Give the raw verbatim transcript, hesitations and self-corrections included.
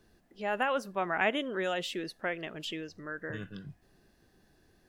Yeah, that was a bummer. I didn't realize she was pregnant when she was murdered. Mm-hmm.